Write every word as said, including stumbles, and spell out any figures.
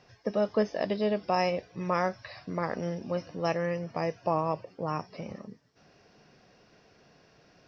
The book was edited by Mark Martin with lettering by Bob Lapham.